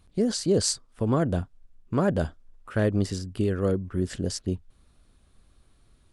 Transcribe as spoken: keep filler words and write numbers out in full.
Yes, yes, for murder. Murder, cried Missus Gilroy breathlessly.